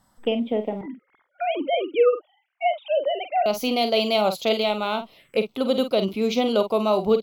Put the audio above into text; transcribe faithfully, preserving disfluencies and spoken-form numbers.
કેમ છો તમે? રસીને લઈને ઓસ્ટ્રેલિયામાં એટલું બધું કન્ફ્યુઝન લોકોમાં ઊભું